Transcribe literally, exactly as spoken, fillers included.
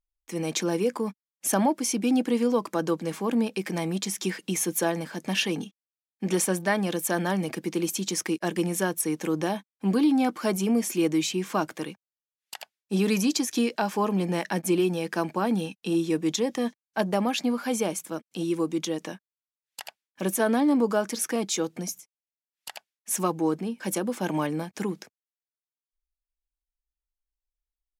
человеку само по себе не привело к подобной форме экономических и социальных отношений. Для создания рациональной капиталистической организации труда были необходимы следующие факторы. Юридически оформленное отделение компании и ее бюджета от домашнего хозяйства и его бюджета. Рациональная бухгалтерская отчетность. Свободный, хотя бы формально, труд.